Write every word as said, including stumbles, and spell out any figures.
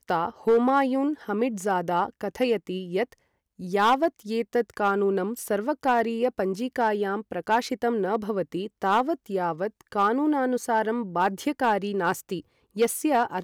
प्रवक्ता होमायुन् हमिड्जादा कथयति यत् यावत् एतत् कानूनं सर्वकारीय पञ्जिकायां प्रकाशितं न भवति तावत् यावत् कानूनानुसारं बाध्यकारी नास्ति, यस्य